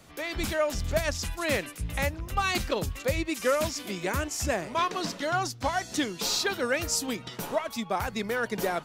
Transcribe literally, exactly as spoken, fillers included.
baby girl's best friend, and Michael, baby girl's fiance. Mama's Girls Part two, Sugar Ain't Sweet, brought to you by the American Diabetes